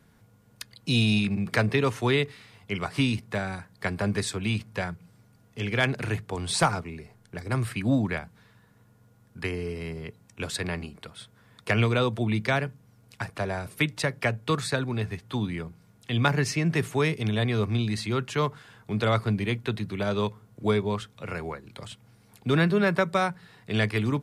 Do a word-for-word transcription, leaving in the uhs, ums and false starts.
Y Cantero fue el bajista, cantante solista, el gran responsable, la gran figura de Los Enanitos, que han logrado publicar hasta la fecha catorce álbumes de estudio. El más reciente fue en el año dos mil dieciocho, un trabajo en directo titulado Huevos Revueltos. Durante una etapa en la que el grupo